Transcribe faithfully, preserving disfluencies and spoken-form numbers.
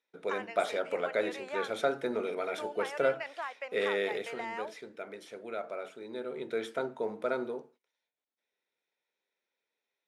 Puedenนั่นน่ะสิpasear por พี่วั la นนี้ calle หรื sin อ que ยัง les asalten, no les van a รู้ไหมว่ามัน secuestrar, กลายเป็นข่าวใหญ่ eh, ไป es una แล้ว inversión también segura para su dinero y entonces están comprando